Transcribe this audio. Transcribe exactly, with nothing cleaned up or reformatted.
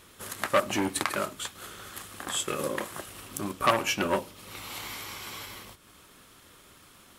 that duty tax. So, and the pouch nut,